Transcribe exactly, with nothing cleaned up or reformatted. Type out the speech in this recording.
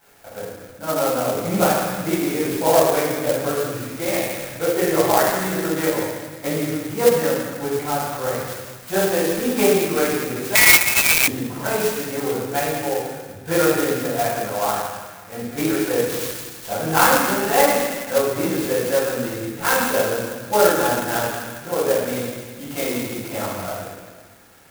I said, no, no, no. You might be as far away from that person as you can. But in your heart, you need to forgive them. And you forgive them with God's grace. Just as He gave you grace to do that, He gave you grace to deal with painful, bitter things that happen in life. And Peter said, seven times in a day. No, Jesus said seventy times seven. What are nine times? You know what that means? You can't even count about it.